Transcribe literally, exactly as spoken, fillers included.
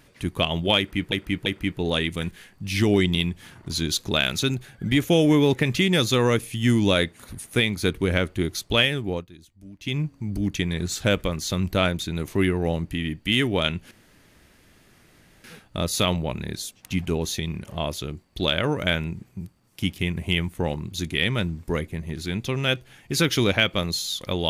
to come, why people people people are even joining these clans. And before we will continue, there are a few like things that we have to explain. What is booting? Booting is happens sometimes in a free roam PvP when uh, someone is DDoSing other player and kicking him from the game and breaking his internet. It actually happens a lot.